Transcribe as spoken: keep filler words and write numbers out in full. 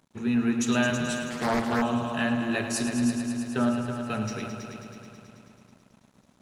between Richland, Strathron, and Lexington County.